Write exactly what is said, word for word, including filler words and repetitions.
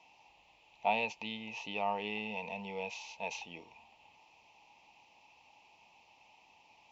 I S D, C R A and N U S S U.